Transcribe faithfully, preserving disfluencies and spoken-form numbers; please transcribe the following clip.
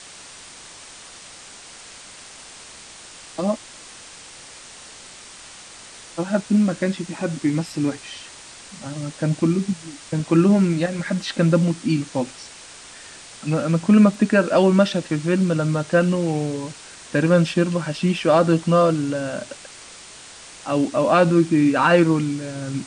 آه. بصراحة الفيلم ما كانش فيه حد بيمثل وحش. آه، كان كلهم كان كلهم يعني ما حدش كان دمه تقيل خالص. انا انا كل ما افتكر اول مشهد في الفيلم لما كانوا تقريبا شربوا حشيش وقعدوا يقنعوا ال- او او قعدوا يعايروا ال-